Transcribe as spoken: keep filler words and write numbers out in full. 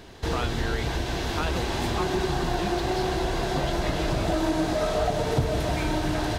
primary title of the